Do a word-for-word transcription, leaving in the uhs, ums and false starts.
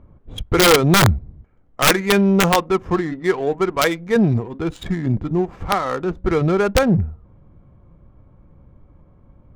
sprøne. Elgen hadde flyget over veigen, og det synte noe fæle sprøner etter den.